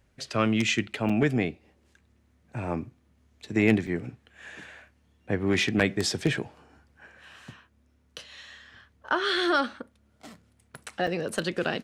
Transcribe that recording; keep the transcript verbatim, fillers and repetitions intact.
Next time you should come with me um, to the interview, and maybe we should make this official. Ah, I don't think that's such a good idea.